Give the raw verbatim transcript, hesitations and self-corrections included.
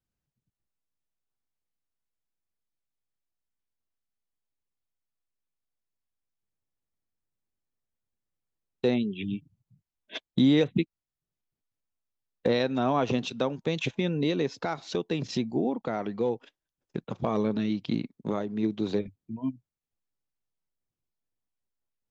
Entendi. E esse, é, não, a gente dá um pente fino nele. Esse carro seu tem seguro, cara? Igual você tá falando aí que vai mil e duzentos quilômetros.